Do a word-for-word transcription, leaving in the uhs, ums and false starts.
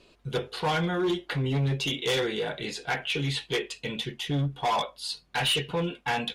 The primary community area is actually split into two parts: Ashipun and